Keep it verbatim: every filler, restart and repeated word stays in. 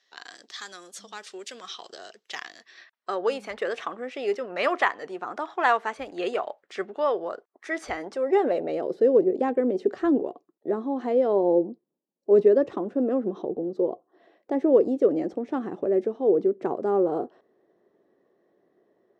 他能策划出这么好的展。呃，我以前觉得长春是一个就没有展的地方，到后来我发现也有，只不过我之前就认为没有，所以我就压根没去看过。然后还有，我觉得长春没有什么好工作，但是我一九年从上海回来之后，我就找到了